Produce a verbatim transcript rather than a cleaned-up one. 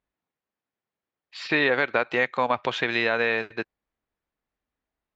Sí, es verdad, tienes como más posibilidades de